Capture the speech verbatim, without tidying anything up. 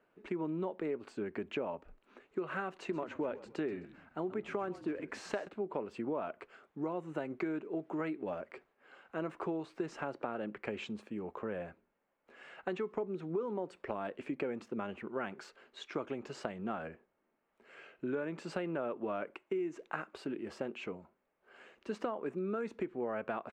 simply will not be able to do a good job. You'll have too much work to do and will be trying to do acceptable quality work rather than good or great work. And of course, this has bad implications for your career. And your problems will multiply if you go into the management ranks, struggling to say no. Learning to say no at work is absolutely essential. To start with, most people worry about